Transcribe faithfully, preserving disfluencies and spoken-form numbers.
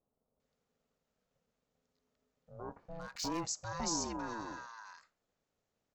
Максим, спасибо!